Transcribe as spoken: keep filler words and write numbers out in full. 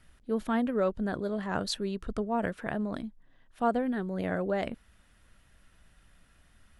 You will find a rope in that little house where you put the water for Emily. Father and Emily are away.